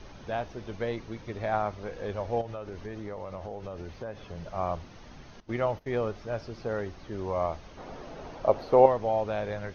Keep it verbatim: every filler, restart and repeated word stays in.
that's a debate we could have in a whole nother video and a whole nother session. Um, we don't feel it's necessary to uh, absorb all that energy